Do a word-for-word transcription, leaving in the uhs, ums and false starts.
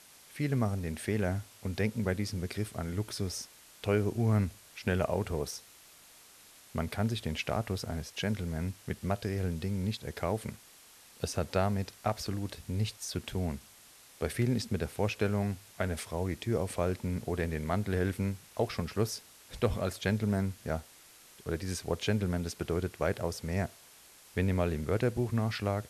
Viele machen den Fehler und denken bei diesem Begriff an Luxus, teure Uhren, schnelle Autos. Man kann sich den Status eines Gentleman mit materiellen Dingen nicht erkaufen. Es hat damit absolut nichts zu tun. Bei vielen ist mit der Vorstellung, einer Frau die Tür aufhalten oder in den Mantel helfen, auch schon Schluss. Doch als Gentleman, ja, oder dieses Wort Gentleman, das bedeutet weitaus mehr. Wenn ihr mal im Wörterbuch nachschlagt,